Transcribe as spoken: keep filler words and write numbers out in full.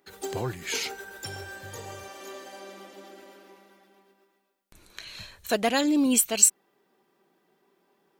Polish. Federalny minister